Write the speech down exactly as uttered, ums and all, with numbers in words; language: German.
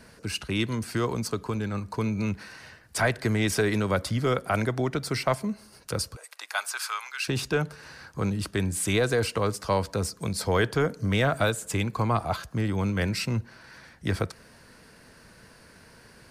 bestreben, für unsere Kundinnen und Kunden zeitgemäße, innovative Angebote zu schaffen. Das prägt die ganze Firmengeschichte. Und ich bin sehr, sehr stolz darauf, dass uns heute mehr als zehn Komma acht Millionen Menschen ihr Vertrauen